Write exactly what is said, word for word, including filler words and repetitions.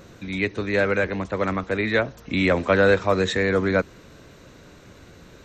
Y estos días es verdad que hemos estado con la mascarilla y aunque haya dejado de ser obligatorio